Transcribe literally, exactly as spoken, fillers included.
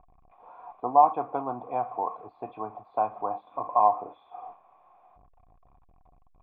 The larger Billund Airport is situated southwest of Aarhus.